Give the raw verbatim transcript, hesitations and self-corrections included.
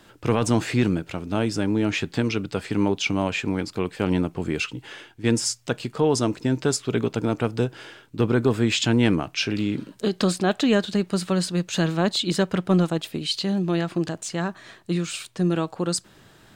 prowadzą firmy, prawda, i zajmują się tym, żeby ta firma utrzymała się, mówiąc kolokwialnie, na powierzchni. Więc takie koło zamknięte, z którego tak naprawdę dobrego wyjścia nie ma, czyli... To znaczy, ja tutaj pozwolę sobie przerwać i zaproponować wyjście. Moja fundacja już w tym roku roz...